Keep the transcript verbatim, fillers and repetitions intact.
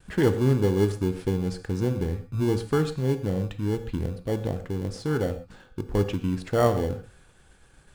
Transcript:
Tree of Lunda lives the famous Cazimbe, who was first made known to Europeans by Doctor Lacerda, the Portuguese traveler.